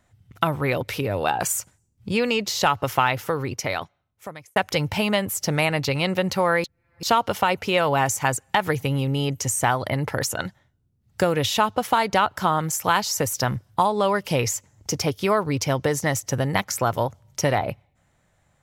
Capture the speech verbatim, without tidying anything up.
a real P O S. You need Shopify for retail. From accepting payments to managing inventory, Shopify P O S has everything you need to sell in person. Go to shopify.com slash system, all lowercase, to take your retail business to the next level today.